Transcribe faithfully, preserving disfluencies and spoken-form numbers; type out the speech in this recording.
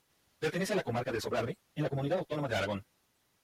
Pertenece a la comarca del Sobrarbe, en la comunidad autónoma de Aragón.